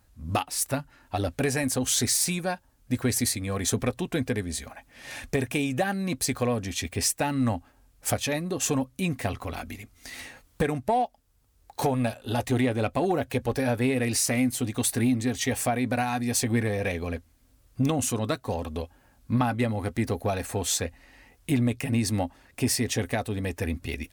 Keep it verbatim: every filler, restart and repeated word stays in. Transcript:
Basta alla presenza ossessiva di questi signori, soprattutto in televisione, perché i danni psicologici che stanno facendo sono incalcolabili. Per un po' con la teoria della paura, che poteva avere il senso di costringerci a fare i bravi, a seguire le regole. Non sono d'accordo, ma abbiamo capito quale fosse il meccanismo che si è cercato di mettere in piedi.